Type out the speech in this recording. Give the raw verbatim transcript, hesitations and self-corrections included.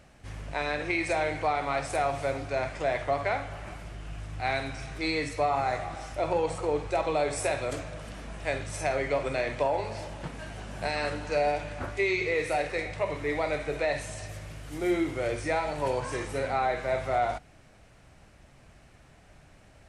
And he's owned by myself and uh, Claire Crocker. And he is by a horse called double oh seven, hence how he got the name Bond. And uh, he is, I think, probably one of the best movers, young horses that I've ever